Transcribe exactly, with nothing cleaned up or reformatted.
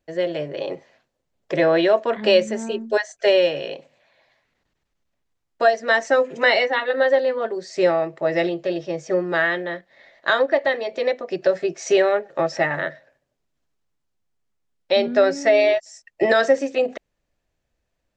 del Edén, creo yo, porque ese sí, Ah, pues te, pues más, son- ma- es- habla más de la evolución, pues de la inteligencia humana, aunque también tiene poquito ficción, o sea, mm, entonces, no sé si te